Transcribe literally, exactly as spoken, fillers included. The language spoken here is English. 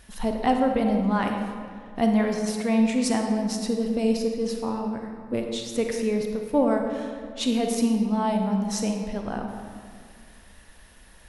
had ever been in life, and there was a strange resemblance to the face of his father, which, six years before, she had seen lying on the same pillow.